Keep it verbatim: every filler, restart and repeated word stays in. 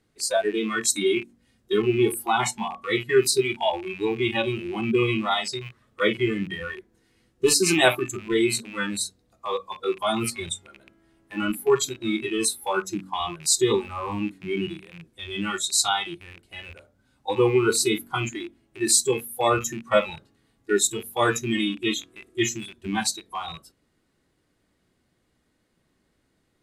Saturday, March the eighth, there will be a flash mob right here at City Hall. We will be having One Billion Rising right here in Barrie. This is an effort to raise awareness about violence against women. And unfortunately, it is far too common still in our own community and, and in our society here in Canada. Although we're a safe country, it is still far too prevalent. There's still far too many is- issues of domestic violence.